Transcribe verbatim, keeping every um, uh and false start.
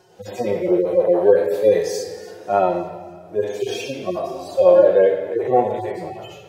I think of a, a worked face, um, there's just sheet muscles, so it, it can only take so much.